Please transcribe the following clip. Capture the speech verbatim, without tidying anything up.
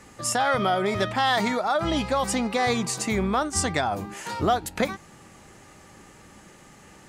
ceremony, the pair who only got engaged two months ago looked pic-